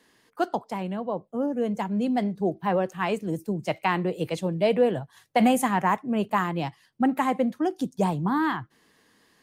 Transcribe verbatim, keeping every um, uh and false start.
ก็ตกใจนะแบบเออเรือนจำนี่มันถูก privatize หรือถูกจัดการโดยเอกชนได้ด้วยเหรอแต่ในสหรัฐอเมริกาเนี่ยมันกลายเป็นธุรกิจใหญ่มาก